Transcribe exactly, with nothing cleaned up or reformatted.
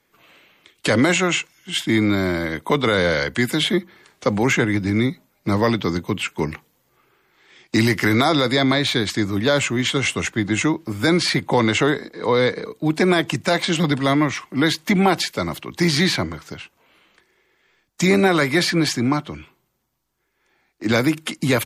Και αμέσως στην ε, κόντρα επίθεση θα μπορούσε η Αργεντινή να βάλει το δικό της γκολ. Ειλικρινά, δηλαδή, άμα είσαι στη δουλειά σου, είσαι στο σπίτι σου, δεν σηκώνεσαι ούτε να κοιτάξεις τον διπλανό σου. Λες, τι μάτς ήταν αυτό, τι ζήσαμε χθες. Τι εναλλαγές συναισθημάτων. Δηλαδή, γι'